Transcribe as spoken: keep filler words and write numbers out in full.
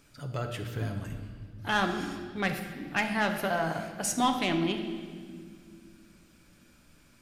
How about your family? Um, my, I have a, a small family.